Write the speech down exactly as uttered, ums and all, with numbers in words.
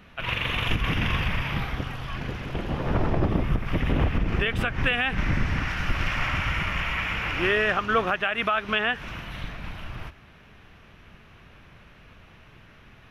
देख सकते हैं ये हम लोग हजारीबाग में हैं।